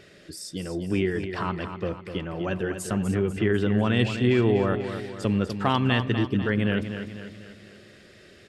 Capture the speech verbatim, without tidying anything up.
you know, weird comic book, you know, whether it's someone who appears in one issue or someone that's prominent that you can bring in a